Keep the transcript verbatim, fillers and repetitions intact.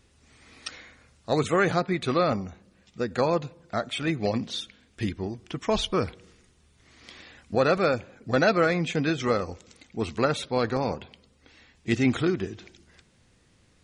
I was very happy to learn that God actually wants people to prosper. Whatever, whenever ancient Israel was blessed by God, it included